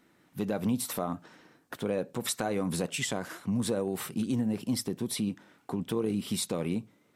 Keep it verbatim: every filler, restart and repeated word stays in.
Wydawnictwa, które powstają w zaciszach muzeów i innych instytucji kultury i historii,